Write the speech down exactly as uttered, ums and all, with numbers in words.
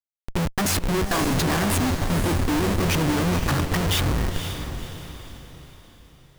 Passionné par le jazz, il découvre au jeune homme un penchant.